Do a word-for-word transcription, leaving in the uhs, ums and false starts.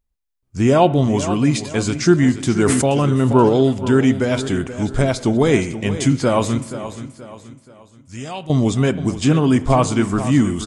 The album was released as a tribute to their fallen member Old Dirty Bastard, who passed away in two thousand. The album was met with generally positive reviews.